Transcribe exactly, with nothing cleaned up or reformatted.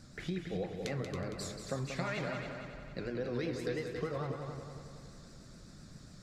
people, immigrants from China and the Middle East that it put on